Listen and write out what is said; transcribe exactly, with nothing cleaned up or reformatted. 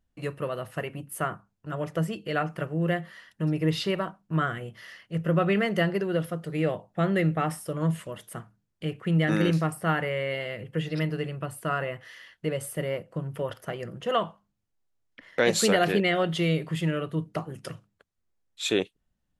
Io ho provato a fare pizza una volta sì e l'altra pure, non mi cresceva mai. E probabilmente anche dovuto al fatto che io quando impasto non ho forza. E quindi anche Mm, l'impastare, il procedimento dell'impastare deve essere con forza, io non ce l'ho. E quindi pensa alla che fine oggi cucinerò tutt'altro. sì.